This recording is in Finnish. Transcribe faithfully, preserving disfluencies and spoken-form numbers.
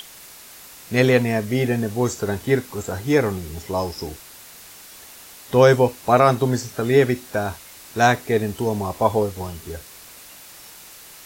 Neljännen ja viidennen vuosisadan kirkkoisa Hieronymus lausuu: toivo parantumisesta lievittää lääkkeiden tuomaa pahoinvointia.